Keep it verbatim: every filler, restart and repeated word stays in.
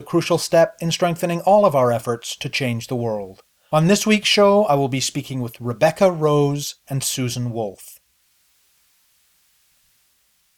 a crucial step in strengthening all of our efforts to change the world. On this week's show, I will be speaking with Rebecca Rose and Susan Wolf.